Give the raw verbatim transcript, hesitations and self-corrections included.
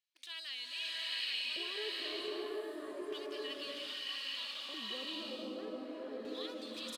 मन्त्रालयले